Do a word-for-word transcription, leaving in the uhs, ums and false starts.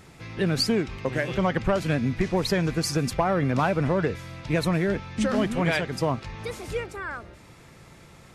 in a suit, okay, looking like a president, and people are saying that this is inspiring them. I haven't heard it. You guys want to hear it? Sure. It's only twenty okay. seconds long. This is your time.